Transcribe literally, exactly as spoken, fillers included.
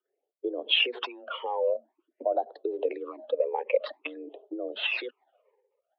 you know, shifting how product is delivered to the market, and, you know, shift